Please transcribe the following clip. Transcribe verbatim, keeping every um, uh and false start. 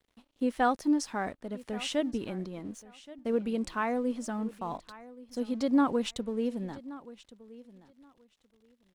He felt in his heart that if there should be Indians, they would be entirely his own fault, so he did not wish to believe in them.